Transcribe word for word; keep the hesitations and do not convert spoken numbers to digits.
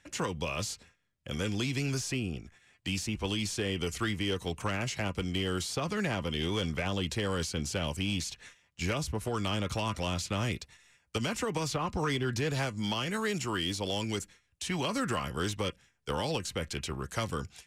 Metro bus and then leaving the scene. D C police say the three-vehicle crash happened near Southern Avenue and Valley Terrace in Southeast just before nine o'clock last night. The Metro bus operator did have minor injuries along with two other drivers, but they're all expected to recover.